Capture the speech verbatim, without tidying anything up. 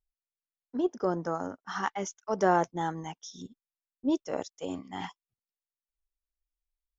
Mit gondol, ha ezt odaadnám neki, mi történne?